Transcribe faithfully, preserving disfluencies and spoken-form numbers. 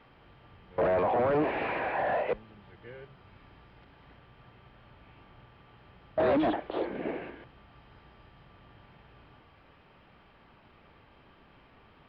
And horns. Engines are good. Three minutes.